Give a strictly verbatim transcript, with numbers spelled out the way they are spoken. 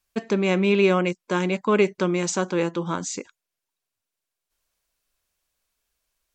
työttömiä miljoonittain ja kodittomia satoja tuhansia.